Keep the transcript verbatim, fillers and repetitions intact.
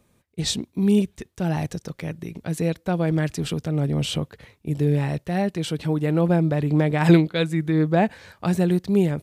És mit találtatok eddig? Azért tavaly március óta nagyon sok idő eltelt, és hogyha ugye novemberig megállunk az időbe, azelőtt milyen